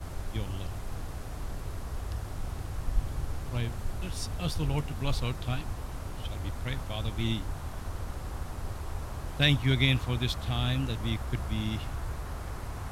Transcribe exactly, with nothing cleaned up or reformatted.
yolla. Right, let's ask the Lord to bless our time. Shall we pray? Father, we thank you again for this time that we could be